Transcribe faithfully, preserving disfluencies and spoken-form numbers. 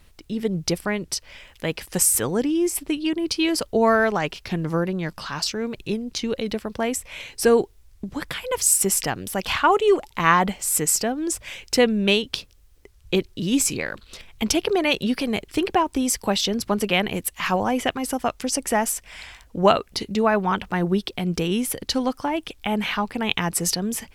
even different like facilities that you need to use, or like converting your classroom into a different place. So what kind of systems, like how do you add systems to make it easier? And take a minute, you can think about these questions. Once again, it's how will I set myself up for success? What do I want my week and days to look like? And how can I add systems